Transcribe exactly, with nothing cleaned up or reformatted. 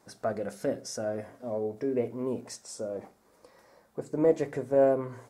this bugger to fit, so I'll do that next. So with the magic of um,